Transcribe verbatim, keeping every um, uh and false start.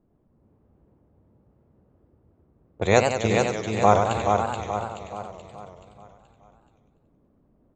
Прятки, прятки, парки, парки, парки, парки.